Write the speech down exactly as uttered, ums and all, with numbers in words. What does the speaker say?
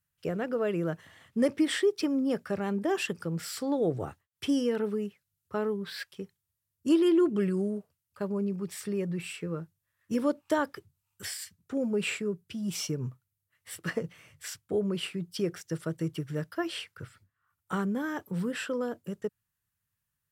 И она говорила: напишите мне карандашиком слово «первый» по-русски или «люблю» кого-нибудь следующего. И вот так с помощью писем, с, с помощью текстов от этих заказчиков она вышила это.